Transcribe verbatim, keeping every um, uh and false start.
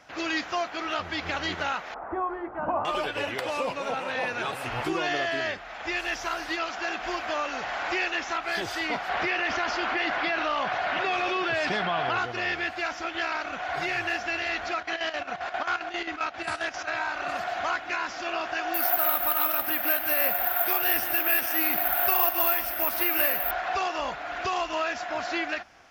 Utilizó con una picadita que ubica oh, en el fondo de la red. Culé, tienes al dios del fútbol, tienes a Messi, tienes a su pie izquierdo. No lo dudes, atrévete a soñar, tienes derecho a creer, anímate a desear. ¿Acaso no te gusta la palabra triplete? Con este Messi todo es posible, todo, todo es posible.